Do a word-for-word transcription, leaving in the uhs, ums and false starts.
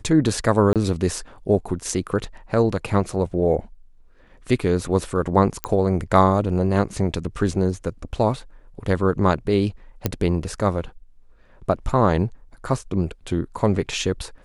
Two discoverers of this awkward secret held a council of war. Vickers was for at once calling the guard and announcing to the prisoners that the plot, whatever it might be, had been discovered. But Pine, accustomed to convict ships,